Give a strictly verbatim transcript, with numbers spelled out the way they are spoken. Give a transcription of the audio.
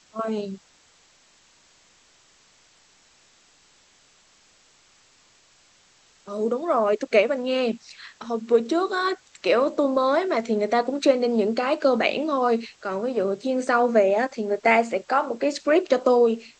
Ôi, ừ đúng rồi, tôi kể bà nghe. Hồi bữa trước á, kiểu tôi mới mà thì người ta cũng training những cái cơ bản thôi. Còn ví dụ chuyên sâu về á, thì người ta sẽ có một cái script cho tôi.